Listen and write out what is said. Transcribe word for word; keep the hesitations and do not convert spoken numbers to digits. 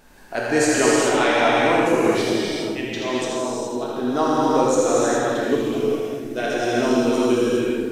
At this juncture, I have no information in terms of what the numbers are likely to look like. That is the numbers